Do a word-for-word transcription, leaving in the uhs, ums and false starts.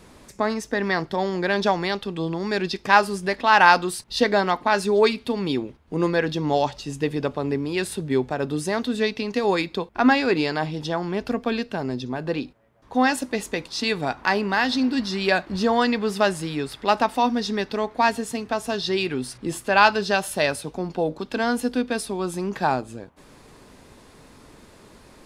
Espanha experimentou um grande aumento do número de casos declarados, chegando a quase oito mil. O número de mortes devido à pandemia subiu para duzentos e oitenta e oito, a maioria na região metropolitana de Madrid. Com essa perspectiva, a imagem do dia de ônibus vazios, plataformas de metrô quase sem passageiros, estradas de acesso com pouco trânsito e pessoas em casa.